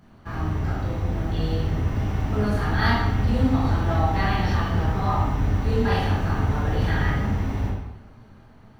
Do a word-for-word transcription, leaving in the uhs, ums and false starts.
กับตัวคุณเองคุณสามารถยื่นขอคำร้องได้นะคะแล้วก็ยื่นไปกับฝั่งบริหาร